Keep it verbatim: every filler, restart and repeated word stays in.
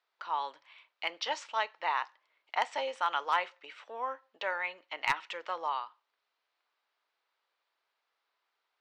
called And Just Like That, Essays on a Life Before, During, and After the Law.